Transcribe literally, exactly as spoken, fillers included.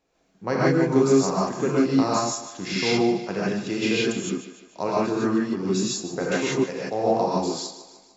Migrant are frequently asked to show identification to auxiliary police who patrol at all hours.